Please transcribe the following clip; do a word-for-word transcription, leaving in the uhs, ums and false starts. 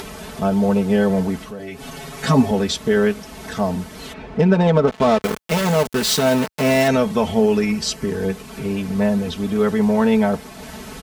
on Morning Air when we pray, "Come, Holy Spirit, come." In the name of the Father, and of the Son, and of the Holy Spirit. Amen. As we do every morning, our